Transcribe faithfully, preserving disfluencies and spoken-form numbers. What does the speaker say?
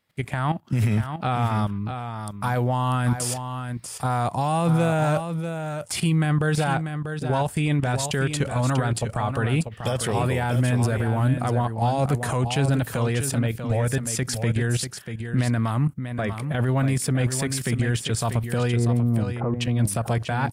account. Mm-hmm. account. Um, um, I want, I want uh, all the uh, all the team members team at members Wealthy Investor Wealthy to Investor own a rental property. A rental property. That's really all the admins, all everyone. The admins, I want everyone. all the coaches all and the affiliates to make more than six figures, six figures minimum. minimum. Like everyone like needs to make six figures just off affiliating, and coaching and stuff like that.